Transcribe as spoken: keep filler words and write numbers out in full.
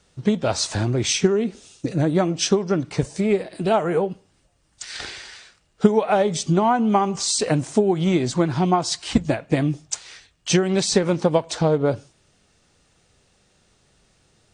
Bibas family, Shiri, and our young children, Kathir and Ariel, who were aged nine months and four years when Hamas kidnapped them during the seventh of October